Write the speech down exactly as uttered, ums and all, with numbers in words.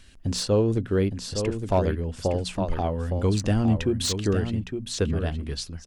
And so the great so Mister Fothergill falls from power and goes down into obscurity, said Madame Goesler.